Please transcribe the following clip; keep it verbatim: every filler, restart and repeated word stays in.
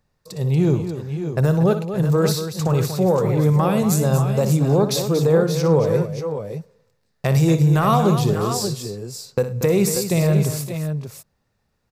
in you. And then look in verse twenty-four. He reminds them that he works for their joy, and he acknowledges that they stand